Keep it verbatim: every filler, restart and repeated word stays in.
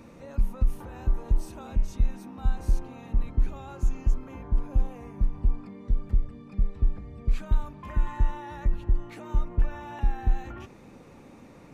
If a feather touches my skin, it causes me pain. Come back, come back.